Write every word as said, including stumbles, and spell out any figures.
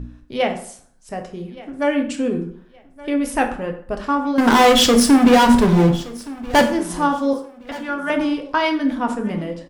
Yes, said he, yes. Very true. Here we separate, but Havel and I shall soon be after you. That is, Havel, if you are ready, I am in half a minute.